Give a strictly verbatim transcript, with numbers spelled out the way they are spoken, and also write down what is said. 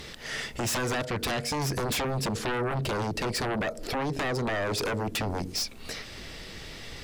He says after taxes, insurance, and four oh one k, he takes home about three thousand dollars every two weeks.